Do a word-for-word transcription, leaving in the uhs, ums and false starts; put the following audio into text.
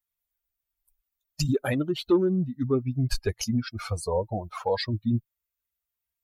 Die Einrichtungen, die überwiegend der klinischen Versorgung und Forschung dienten,